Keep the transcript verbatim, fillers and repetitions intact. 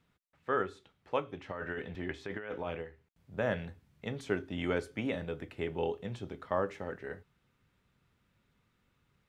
First, plug the charger into your cigarette lighter. Then, insert the U S B end of the cable into the car charger.